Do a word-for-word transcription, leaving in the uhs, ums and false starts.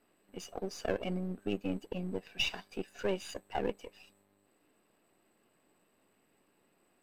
is also an ingredient in the Frascati Frizz aperitif.